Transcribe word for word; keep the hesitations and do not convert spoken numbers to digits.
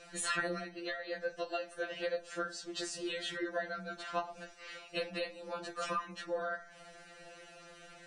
is highlight the area that the light's going to hit at first, which is usually right on the top, and then you want to contour